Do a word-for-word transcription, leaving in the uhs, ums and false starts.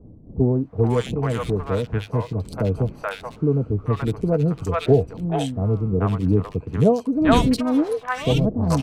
그 거기가 출발지에서 백팔십 앞바에서 클론의 백팔십을 출발을 해주셨고 음. 나머지는 여러분들 이해해 주셨거든요. 지금 시간이 너무